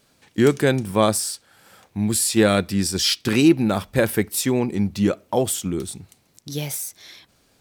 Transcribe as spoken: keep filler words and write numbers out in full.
Irgendwas muss ja dieses Streben nach Perfektion in dir auslösen. Yes.